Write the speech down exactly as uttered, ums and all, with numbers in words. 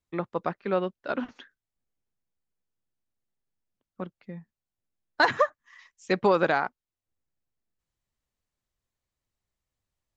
los papás que lo adoptaron. Porque se podrá.